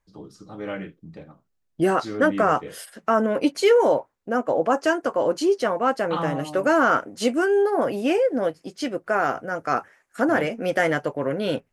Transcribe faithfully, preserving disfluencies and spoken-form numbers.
どうですか食べられるみたいな。いや、自分なんか、で入れて。あの、一応、なんかおばちゃんとかおじいちゃんおばあちゃんみたいな人あが、自分の家の一部か、なんか、あ、離はい。れみたいなところに、